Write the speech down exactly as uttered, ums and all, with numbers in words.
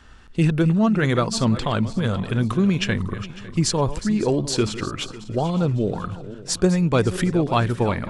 He had been wondering about some time when, in a gloomy chamber, he saw three old sisters, wan and worn, spinning by the feeble light of a lamp.